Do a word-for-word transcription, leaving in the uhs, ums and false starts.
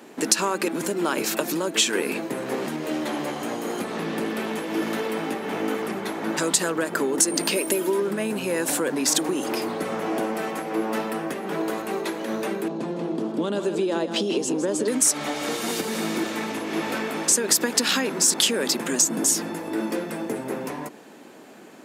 The target with a life of luxury. Hotel records indicate they will remain here for at least a week. One other V I P is in residence, so expect a heightened security presence.